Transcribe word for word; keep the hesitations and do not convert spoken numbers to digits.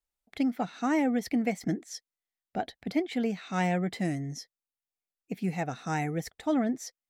opting for higher risk investments, but potentially higher returns. If you have a higher risk tolerance,